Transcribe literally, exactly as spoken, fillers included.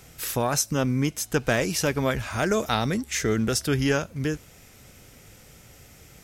Forstner mit dabei. Ich sage mal Hallo Armin, schön, dass du hier mit